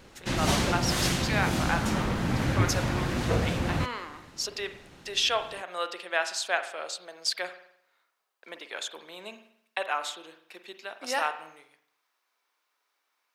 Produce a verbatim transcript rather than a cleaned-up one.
Fordi der er noget drastisk beskriver for alt, det kommer til at bruge på en. Mm. Så det, det er sjovt det her med, at det kan være så svært for os mennesker, men det giver også god mening at afslutte kapitler og starte ja. nogle nye.